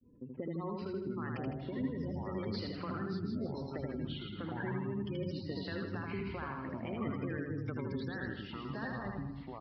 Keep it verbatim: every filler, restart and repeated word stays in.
The toll-free market is destination for unusable range, from premium gifts to show-stopping flowers and irresistible desserts.